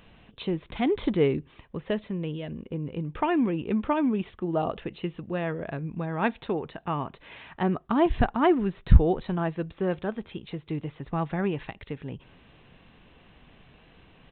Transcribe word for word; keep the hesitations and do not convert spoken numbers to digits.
teachers tend to do, or certainly um, in in primary in primary school art, which is where um, where I've taught art, um, I've I was taught, and I've observed other teachers do this as well very effectively,